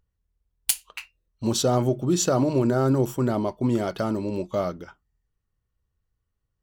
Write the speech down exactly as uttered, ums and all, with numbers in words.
musanvu kubisaamu munaana ofuna amakumi ataano mu mukaaga.